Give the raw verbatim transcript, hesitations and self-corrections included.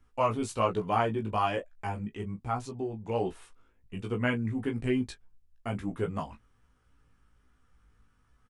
Artists are divided by an impassable gulf into the men who can paint and who cannot.